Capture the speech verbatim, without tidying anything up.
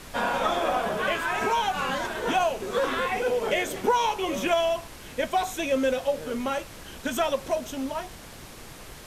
It's problems. Yo, it's problems, y'all. If I see him in an open mic, cause I'll approach him like,